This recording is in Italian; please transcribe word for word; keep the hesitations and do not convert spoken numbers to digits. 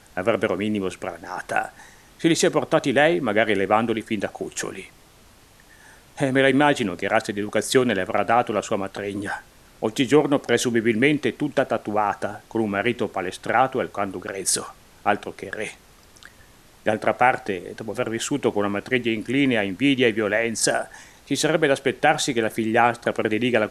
Avrebbero minimo sbranata. Se li sia portati lei, magari levandoli fin da cuccioli. E me la immagino che razza di educazione le avrà dato la sua matrigna. Oggigiorno presumibilmente tutta tatuata, con un marito palestrato e alquanto grezzo, altro che re. D'altra parte, dopo aver vissuto con una matrigna incline a invidia e violenza, ci sarebbe da aspettarsi che la figliastra prediliga la